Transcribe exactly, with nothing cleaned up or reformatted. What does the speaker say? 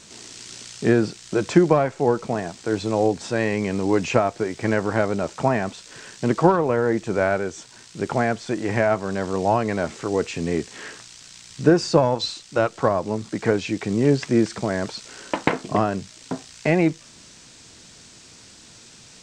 is the two by four clamp. There's an old saying in the wood shop that you can never have enough clamps, and a corollary to that is the clamps that you have are never long enough for what you need. This solves that problem because you can use these clamps on any